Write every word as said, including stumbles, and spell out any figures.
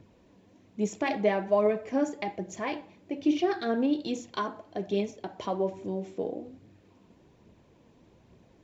Despite their voracious appetite, the kitchen army is up against a powerful foe.